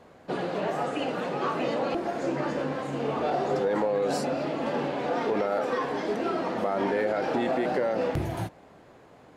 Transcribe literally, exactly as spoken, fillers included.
Tenemos una bandeja típica.